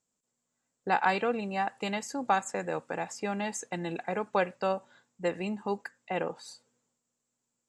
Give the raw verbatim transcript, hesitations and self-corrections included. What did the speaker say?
La aerolínea tiene su base de operaciones en el Aeropuerto de Windhoek-Eros.